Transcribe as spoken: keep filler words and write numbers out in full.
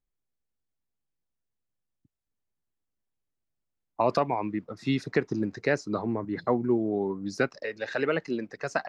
اه طبعا بيبقى في فكره الانتكاسه ده، هم بيحاولوا بالذات اللي خلي بالك الانتكاسه